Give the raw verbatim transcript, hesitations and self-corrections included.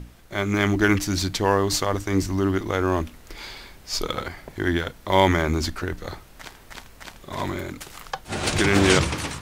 and then we'll get into the tutorial side of things a little bit later on. So here we go. Oh man, there's a creeper. Oh man, get in here.